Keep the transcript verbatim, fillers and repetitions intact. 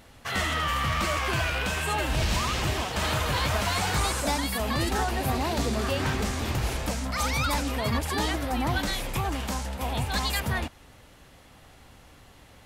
何か面白いことがないでも元気です何か面白いことがない